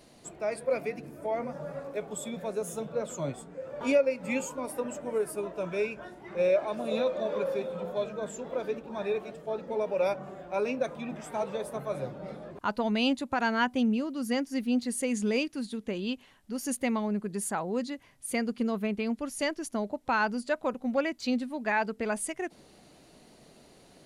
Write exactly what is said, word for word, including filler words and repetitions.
Para ver de que forma é possível fazer essas ampliações. E além disso, nós estamos conversando também é, amanhã com o prefeito de Foz do Iguaçu para ver de que maneira que a gente pode colaborar além daquilo que o Estado já está fazendo. Atualmente, o Paraná tem mil duzentos e vinte e seis leitos de U T I do Sistema Único de Saúde, sendo que noventa e um por cento estão ocupados, de acordo com o boletim divulgado pela Secretaria